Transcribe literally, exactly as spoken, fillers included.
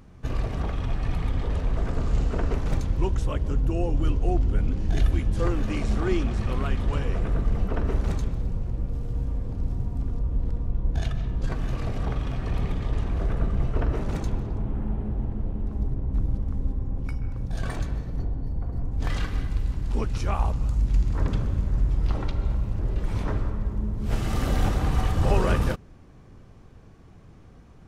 Looks like the door will open if we turn these rings the right way. Good job. All right.